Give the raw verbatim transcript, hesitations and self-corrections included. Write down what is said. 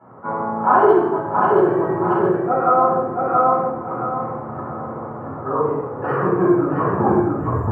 Uh-oh, uh-oh, uh-oh.